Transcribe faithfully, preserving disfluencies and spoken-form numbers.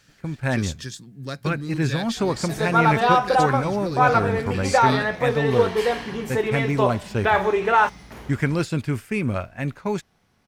companion. Just, just let the but it is also a companion equipped for NOAA weather information and alerts that can be life-saving. You can listen to FEMA and Coast